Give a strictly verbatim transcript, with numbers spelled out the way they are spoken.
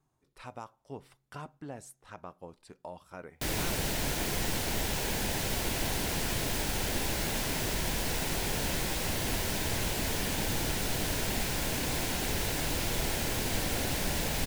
توقف قبل از طبقات آخره.